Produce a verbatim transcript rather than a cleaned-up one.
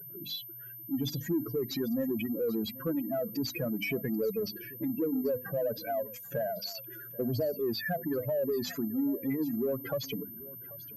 In just a few clicks, you're managing orders, printing out discounted shipping labels, and getting your products out fast. The result is happier holidays for you and your customer.